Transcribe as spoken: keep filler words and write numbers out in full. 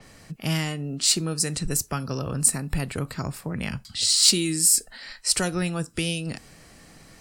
and she moves into this bungalow in San Pedro, California. She's struggling with being